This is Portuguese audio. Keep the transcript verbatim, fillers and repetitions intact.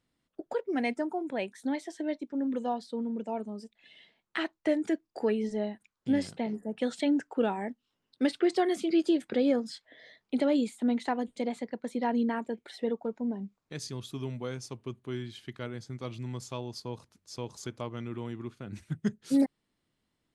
O corpo humano é tão complexo, não é só saber tipo o número de ossos ou o número de órgãos. Há tanta coisa na estética que eles têm de decorar, mas depois torna-se intuitivo para eles. Então é isso, também gostava de ter essa capacidade inata de perceber o corpo humano. É assim, eles estudam bué só para depois ficarem sentados numa sala só, só receitar Benuron e Brufen. Não.